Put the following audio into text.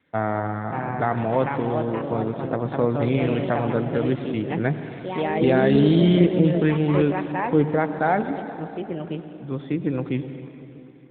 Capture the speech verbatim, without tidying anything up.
a, da moto quando você estava sozinho e estava andando pelo sítio, né? E aí um primo meu foi para casa do sítio, não quis